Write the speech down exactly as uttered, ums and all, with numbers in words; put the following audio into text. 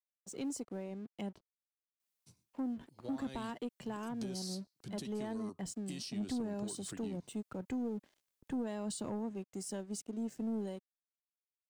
Instagram, at hun, hun kan bare ikke klare mere nu. At lærerne er sådan, du er jo så stor og tyk, og du, du er også så overvægtig, så vi skal lige finde ud af,